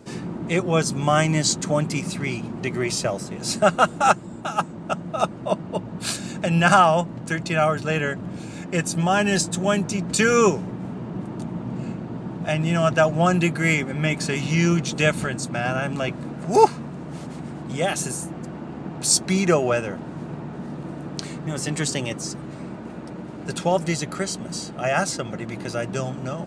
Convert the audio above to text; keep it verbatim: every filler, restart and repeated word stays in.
it was minus twenty-three degrees Celsius. And now, thirteen hours later, it's minus twenty-two. And you know what, that one degree, it makes a huge difference, man. I'm like, whoo! Yes, it's Speedo weather. You know, it's interesting, it's the twelve days of Christmas. I asked somebody because I don't know.